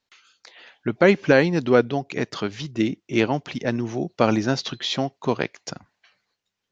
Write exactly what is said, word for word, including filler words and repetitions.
Le pipeline doit donc être vidé et rempli à nouveau par les instructions correctes.